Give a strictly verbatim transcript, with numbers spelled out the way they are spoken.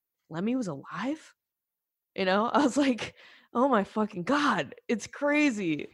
Lemmy was alive? You know, I was like, oh my fucking God, it's crazy.